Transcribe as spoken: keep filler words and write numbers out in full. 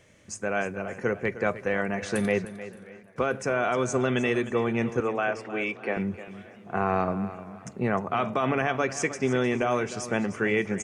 that I that I could have picked up there and actually made. But uh, I was eliminated going into the last week, and um, you know I'm, I'm going to have like sixty million dollars to spend in free agency.